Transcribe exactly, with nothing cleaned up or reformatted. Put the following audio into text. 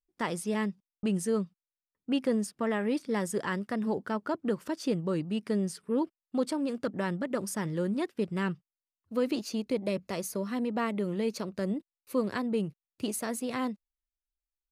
tại Di An, Bình Dương. Beacons Polaris là dự án căn hộ cao cấp được phát triển bởi Beacons Group, một trong những tập đoàn bất động sản lớn nhất Việt Nam. Với vị trí tuyệt đẹp tại số hai mươi ba đường Lê Trọng Tấn, phường An Bình, thị xã Di An,